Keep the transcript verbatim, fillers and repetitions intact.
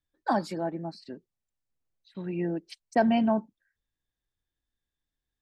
どんな味があります？そういうちっちゃめの